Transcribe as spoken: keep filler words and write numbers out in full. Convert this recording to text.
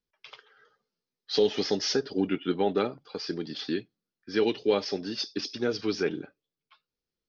cent soixante-sept route de Vendat, tracé modifié, zéro trois, cent dix Espinasse-Vozelle